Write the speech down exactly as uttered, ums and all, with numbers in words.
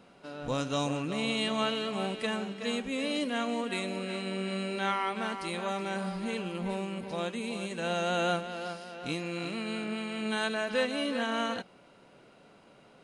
وذرني والمكذبين أولي النعمة ومهلهم قليلا إن لدينا